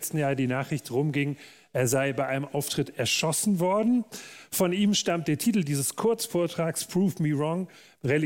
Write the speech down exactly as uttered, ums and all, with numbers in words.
letzten Jahr die Nachricht rumging, er sei bei einem Auftritt erschossen worden. Von ihm stammt der Titel dieses Kurzvortrags, Prove Me Wrong,